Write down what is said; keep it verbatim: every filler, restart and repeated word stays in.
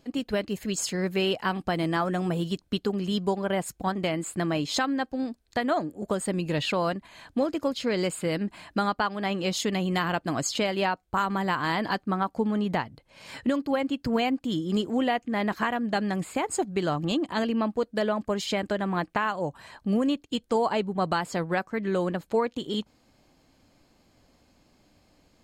twenty twenty-three survey ang pananaw ng mahigit pitong libong respondents na may siyam na pong tanong ukol sa migrasyon, multiculturalism, mga pangunahing issue na hinaharap ng Australia, pamahalaan at mga komunidad. Noong twenty twenty, iniulat na nakaramdam ng sense of belonging ang fifty-two percent ng mga tao, ngunit ito ay bumaba sa record low na forty-eight